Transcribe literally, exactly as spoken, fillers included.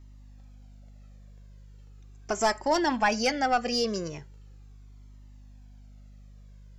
по законам военного времени